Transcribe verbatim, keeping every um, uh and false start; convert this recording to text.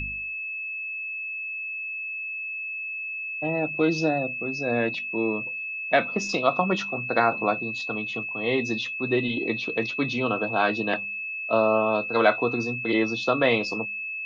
É, pois é, pois é, tipo. É porque assim, a forma de contrato lá que a gente também tinha com eles, eles poderiam, eles, eles podiam, na verdade, né, ah, trabalhar com outras empresas também, só não